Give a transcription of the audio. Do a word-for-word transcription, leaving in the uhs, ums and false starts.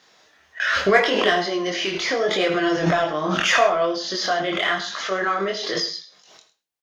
Recognizing the futility of another battle, Charles decided to ask for an armistice.